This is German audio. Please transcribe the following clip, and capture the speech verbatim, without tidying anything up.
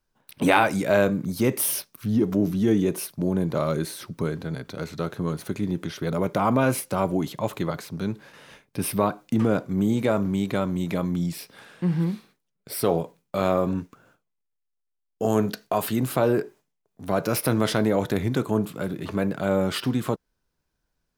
Ja, j ähm, jetzt, wir wo wir jetzt wohnen, da ist super Internet. Also, da können wir uns wirklich nicht beschweren. Aber damals, da wo ich aufgewachsen bin, das war immer mega, mega, mega mies. Mhm. So, ähm, und auf jeden Fall war das dann wahrscheinlich auch der Hintergrund, also ich meine, äh, StudiVZ